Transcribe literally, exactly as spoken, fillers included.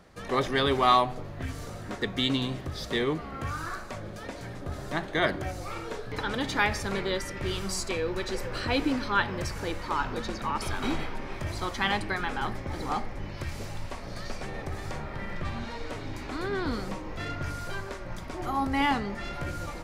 Goes really well with the beanie stew. That's good. I'm gonna try some of this bean stew, which is piping hot in this clay pot, which is awesome. So I'll try not to burn my mouth as well. Mmm. Oh man.